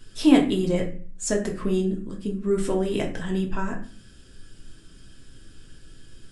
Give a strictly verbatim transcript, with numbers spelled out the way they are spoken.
"Can't eat it," said the queen, looking ruefully at the honey pot.